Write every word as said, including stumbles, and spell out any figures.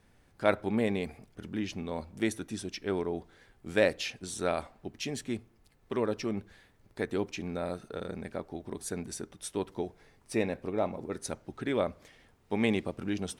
kar pomeni približno dvesto tisoč evrov več za občinski proračun, kajti občina nekako okrog sedemdeset odstotkov cene programa vrtca pokriva, pomeni pa približno sto